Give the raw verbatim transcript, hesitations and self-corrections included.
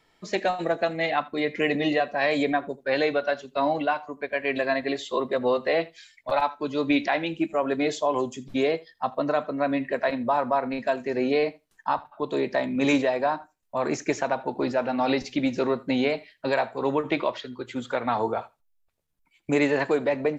से कम रकम में आपको ये ट्रेड मिल जाता है। ये मैं आपको पहले ही बता चुका हूँ, लाख रुपए का ट्रेड लगाने के लिए सौ रुपया बहुत है। और आपको जो भी टाइमिंग की प्रॉब्लम है सॉल्व हो चुकी है। आप पंद्रह पंद्रह मिनट का टाइम बार बार निकालते रहिए, आपको तो ये टाइम मिल ही जाएगा। और इसके साथ आपको कोई ज्यादा नॉलेज की भी जरूरत नहीं है अगर आपको रोबोटिक ऑप्शन को चूज करना होगा। मेरे जैसा कोई बैक बेंच